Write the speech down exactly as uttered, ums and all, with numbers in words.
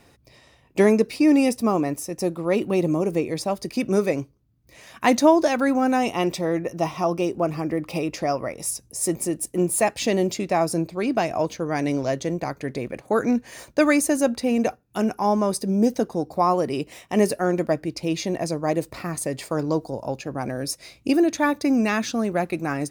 During the puniest moments, it's a great way to motivate yourself to keep moving. I told everyone I entered the Hellgate one hundred K trail race. Since its inception in two thousand three by ultra running legend Doctor David Horton, the race has obtained an almost mythical quality and has earned a reputation as a rite of passage for local ultra runners, even attracting nationally recognized